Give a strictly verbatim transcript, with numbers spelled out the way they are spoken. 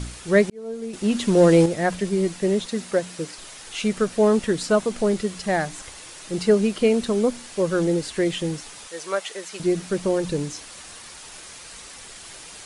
Regularly each morning after he had finished his breakfast, she performed her self-appointed task, until he came to look for her ministrations as much as he did for Thornton's.